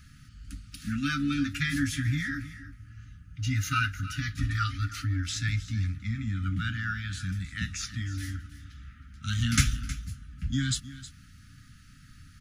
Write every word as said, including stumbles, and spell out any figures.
Your level indicators are here. G F I protected outlet for your safety in any of the wet areas in the exterior. I have U S B